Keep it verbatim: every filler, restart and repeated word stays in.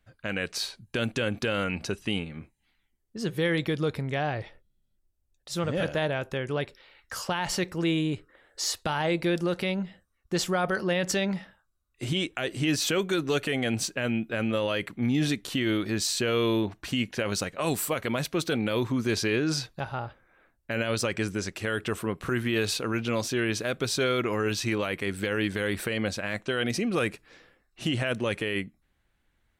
and it's dun dun dun to theme. This is a very good looking guy. Just want to yeah. put that out there. Like classically spy good looking, this Robert Lansing. He uh, he is so good looking, and and and the like music cue is so peaked. I was like, oh fuck, am I supposed to know who this is? Uh-huh. And I was like, is this a character from a previous original series episode, or is he like a very, very famous actor? And he seems like he had like a